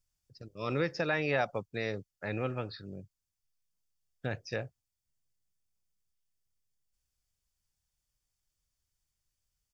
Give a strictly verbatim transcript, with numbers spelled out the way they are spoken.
अच्छा, नॉनवेज चलाएंगे आप अपने एनुअल फंक्शन में? अच्छा।